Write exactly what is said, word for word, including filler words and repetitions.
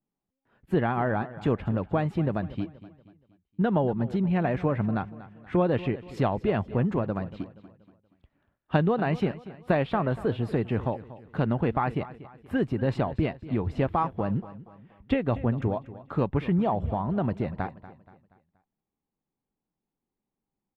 自然而然就成了关心的问题。那么我们今天来说什么呢？说的是小便浑浊的问题。很多男性在上了四十岁之后，可能会发现自己的小便有些发浑，这个浑浊可不是尿黄那么简单。